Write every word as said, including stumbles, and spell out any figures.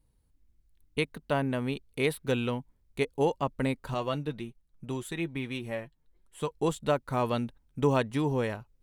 ਇਕ ਤਾਂ ਨਵੀਂ ਇਸ ਗੱਲੋਂ ਕਿ ਉਹ ਆਪਣੇ ਖ਼ਾਵੰਦ ਦੀ ਦੂਸਰੀ ਬੀਵੀ ਹੈ, ਸੋ ਉਸ ਦਾ ਖ਼ਾਵੰਦ ਦੁਹਾਜੂ ਹੋਇਆ.